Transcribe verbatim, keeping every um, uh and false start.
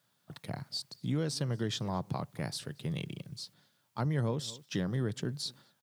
Podcast, the U S Immigration Law Podcast for Canadians. I'm your host, Jeremy Richards.